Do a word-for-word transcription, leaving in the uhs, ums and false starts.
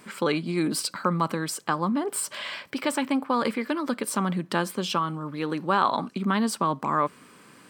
used her mother's elements, because I think, well, if you're going to look at someone who does the genre really well, you might as well borrow